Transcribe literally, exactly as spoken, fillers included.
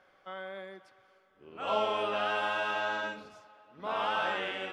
Lowlands, my